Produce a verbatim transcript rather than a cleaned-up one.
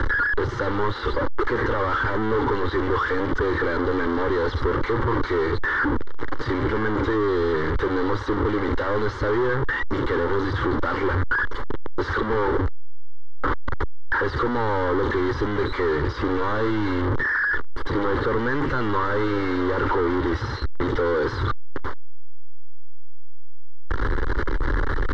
estamos que trabajando, conociendo gente, creando memorias. ¿Por qué? Porque simplemente tenemos tiempo limitado en esta vida y queremos disfrutarla. Es como es como lo que dicen de que si no hay si no hay tormenta, no hay arco iris y todo eso.